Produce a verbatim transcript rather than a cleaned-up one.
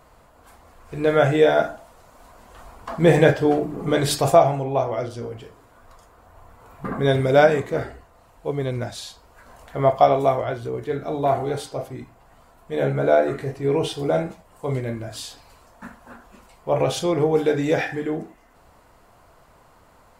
إنما هي مهنة من اصطفاهم الله عز وجل من الملائكة ومن الناس، كما قال الله عز وجل: الله يصطفي من الملائكة رسلا ومن الناس. والرسول هو الذي يحمل